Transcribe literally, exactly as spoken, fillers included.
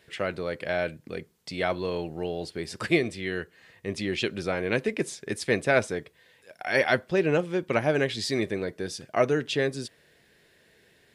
tried to like add like Diablo roles basically into your into your ship design, and I think it's it's fantastic. I, I've played enough of it, but I haven't actually seen anything like this. Are there chances